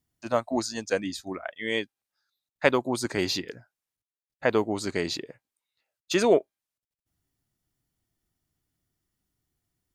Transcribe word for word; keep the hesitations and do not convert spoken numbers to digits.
这段故事先整理出来，因为太多故事可以写了，太多故事可以写。其实我